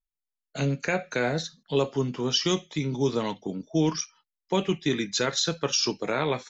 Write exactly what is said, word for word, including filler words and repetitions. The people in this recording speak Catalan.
En cap cas la puntuació obtinguda en el concurs pot utilitzar-se per superar la